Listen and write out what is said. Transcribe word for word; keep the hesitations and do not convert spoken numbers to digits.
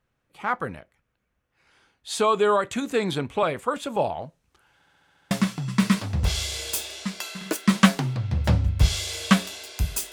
Kaepernick. So there are two things in play. First of all,